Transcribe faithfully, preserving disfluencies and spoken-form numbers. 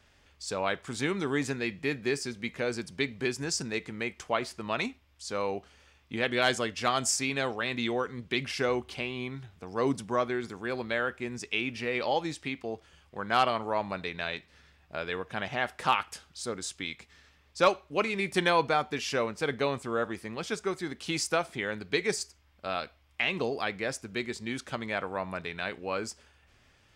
So I presume the reason they did this is because it's big business and they can make twice the money. So you had guys like John Cena, Randy Orton, Big Show, Kane, the Rhodes Brothers, the Real Americans, A J. All these people were not on Raw Monday night. Uh, they were kind of half-cocked, so to speak. So what do you need to know about this show? Instead of going through everything, let's just go through the key stuff here. And the biggest uh, angle, I guess, the biggest news coming out of Raw Monday night was